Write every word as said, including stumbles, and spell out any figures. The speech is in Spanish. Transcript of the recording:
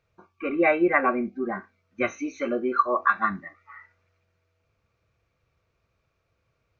Quería ir a la aventura, y así se lo dijo a Gandalf.